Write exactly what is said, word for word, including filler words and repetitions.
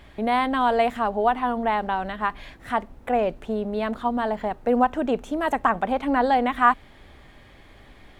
แน่นอนเลยค่ะเพราะว่าทางโรงแรมเรานะคะคัดเกรดพรีเมียมเข้ามาเลยค่ะเป็นวัตถุดิบที่มาจากต่างประเทศทั้งนั้นเลยนะคะ